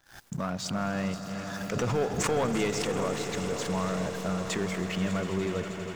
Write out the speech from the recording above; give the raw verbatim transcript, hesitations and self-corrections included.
last night. But the whole full N B A schedule actually comes out tomorrow at uh, two or three p m I believe. Like